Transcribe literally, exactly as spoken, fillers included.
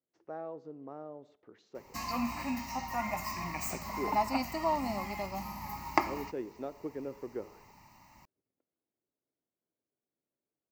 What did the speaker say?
thousand miles per second. 좀 큰 첩장 같이 생겼어. 나중에 뜨거우면 여기다가. Let me tell you, it's not quick enough for God.